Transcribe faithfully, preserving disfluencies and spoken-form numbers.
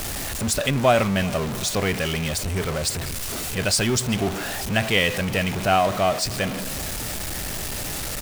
tämmöistä environmental storytellingia sitten hirveästi. Ja tässä just niinku näkee, että miten niinku tää alkaa sitten